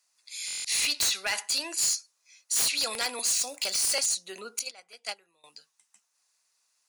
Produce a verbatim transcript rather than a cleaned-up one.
Fitch Ratings suit en annonçant qu'elle cesse de noter la dette allemande.